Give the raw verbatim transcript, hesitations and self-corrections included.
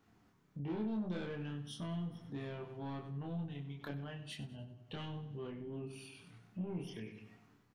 During the Renaissance, there were no naming conventions and terms were used loosely.